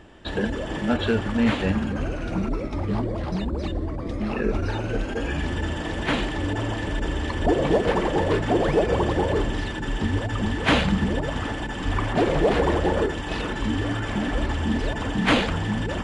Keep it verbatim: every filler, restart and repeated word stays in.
Much of the main thing. Yeah.